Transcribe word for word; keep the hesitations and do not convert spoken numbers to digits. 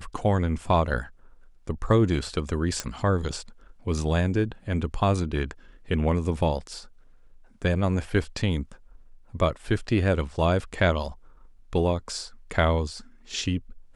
corn and fodder. The produce of the recent harvest was landed and deposited in one of the vaults. Then on the fifteenth, about fifty head of live cattle, bullocks, cows, sheep,